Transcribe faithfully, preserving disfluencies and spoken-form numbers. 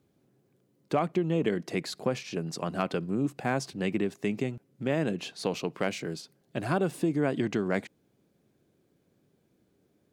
Doctor Nader takes questions on how to move past negative thinking, manage social pressures, and how to figure out your direction.